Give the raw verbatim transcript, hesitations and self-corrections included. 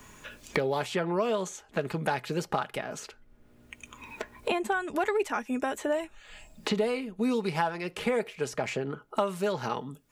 Go watch Young Royals, then come back to this podcast. Anton, what are we talking about today? Today, we will be having a character discussion of Wilhelm